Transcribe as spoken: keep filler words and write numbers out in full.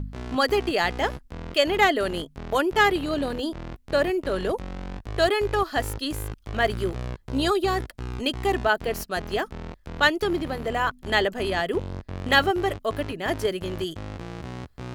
మొదటి ఆట కెనడాలోని ఒంటారియోలోని టొరంటోలో Toronto Huskies మరియు న్యూయార్క్ నిక్కర్ బాకర్స్ మధ్య పంతొమ్మిది వందల నలభై ఆరు నవంబర్ ఒకటిన జరిగింది.